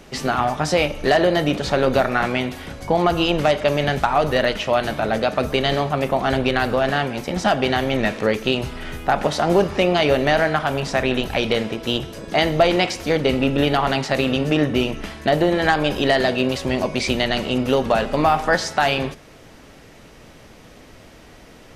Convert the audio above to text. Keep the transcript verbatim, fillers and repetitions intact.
na ako kasi lalo na dito sa lugar namin, kung magi-invite kami ng tao, diretsuhan na talaga. Pag tinanong kami kung anong ginagawa namin, sinasabi namin networking. Tapos ang good thing ngayon, meron na kaming sariling identity. And by next year din, bibili na ako ng sariling building na doon na namin ilalagay mismo yung opisina ng In Global. Kung mga first time